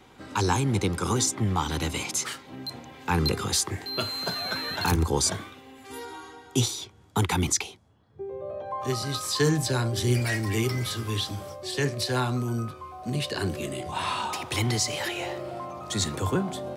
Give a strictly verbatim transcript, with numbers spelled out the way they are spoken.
Allein mit dem größten Marder der Welt. Einem der größten. Einem großen. Ich und Kaminski. Es ist seltsam, Sie in meinem Leben zu wissen. Seltsam und nicht angenehm. Wow. Die blinde Serie. Sie sind berühmt.